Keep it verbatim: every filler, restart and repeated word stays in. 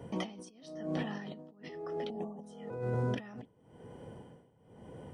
Это одежда про любовь к природе, про